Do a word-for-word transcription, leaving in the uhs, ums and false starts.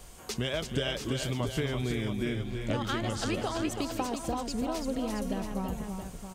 Man, F that, listen to my family, and then everything. Honest, we can only speak for ourselves. We don't really have that problem.